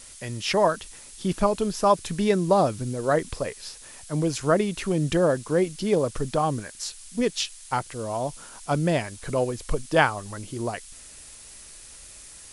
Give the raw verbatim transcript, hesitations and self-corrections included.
In short, he felt himself to be in love in the right place, and was ready to endure a great deal of predominance, which, after all, a man could always put down when he liked.